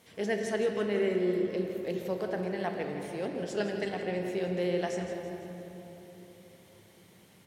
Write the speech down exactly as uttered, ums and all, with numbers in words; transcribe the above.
Es necesario poner el, el, el foco también en la prevención, no solamente en la prevención de las enfermedades.